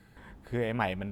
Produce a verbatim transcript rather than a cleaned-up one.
คือไอ้ใหม่มัน